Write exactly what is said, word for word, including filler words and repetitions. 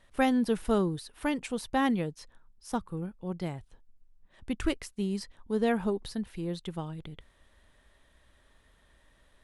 friends or foes, French or Spaniards, succour or death. Betwixt these were their hopes and fears divided.